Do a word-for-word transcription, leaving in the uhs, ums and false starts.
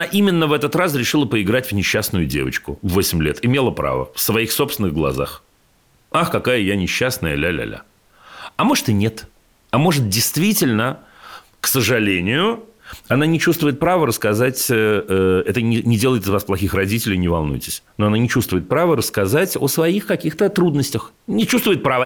А именно в этот раз решила поиграть в несчастную девочку в восемь лет. Имела право. В своих собственных глазах. Ах, какая я несчастная, ля-ля-ля. А может и нет. А может действительно, к сожалению, она не чувствует права рассказать... Э, это не, не делает из вас плохих родителей, не волнуйтесь. Но она не чувствует права рассказать о своих каких-то трудностях. Не чувствует права.